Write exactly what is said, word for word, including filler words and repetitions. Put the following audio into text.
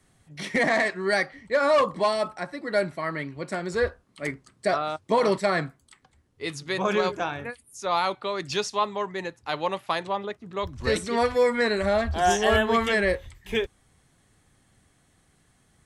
Get wrecked. Yo, Bob, I think we're done farming. What time is it? Like, uh, Bodo time. It's been Bodo twelve time. minutes, so I'll go just one more minute. I want to find one lucky block. Break just it. one more minute, huh? Just uh, one more minute.